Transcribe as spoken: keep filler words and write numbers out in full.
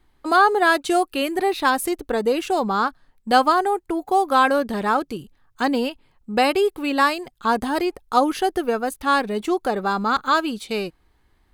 તમામ રાજ્યો કેન્દ્રશાસિત પ્રદેશોમાં દવાનો ટૂંકો ગાળો ધરાવતી અને બેડિક્વિલાઇન આધારિત ઔષધ વ્યવસ્થા રજૂ કરવામાં આવી છે.